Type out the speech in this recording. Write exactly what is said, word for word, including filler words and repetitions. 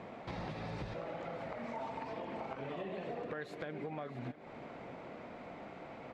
First time ko mag